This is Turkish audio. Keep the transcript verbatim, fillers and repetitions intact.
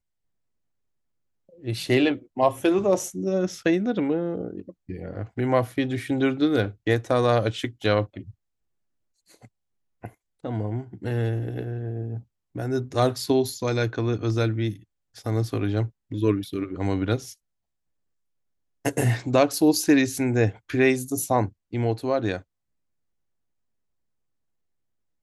E, şeyle mafyada da aslında sayılır mı? Yok ya. Bir mafya düşündürdü de. G T A daha açık cevap gibi. Tamam. Ee, ben de Dark Souls'la alakalı özel bir sana soracağım. Zor bir soru ama biraz. Dark Souls serisinde Praise the Sun emotu var ya.